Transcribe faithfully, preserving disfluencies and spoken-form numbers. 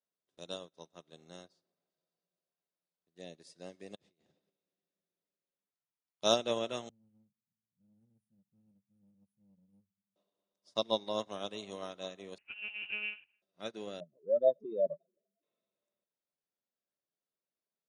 فلا تظهر للناس فجاء الإسلام بنفيها. قال وله صلى الله عليه وعلى آله وسلم عدوى ولا طيرة